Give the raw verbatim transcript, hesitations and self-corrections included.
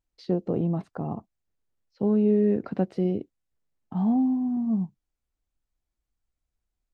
種と言いますか、そういう形。ああ、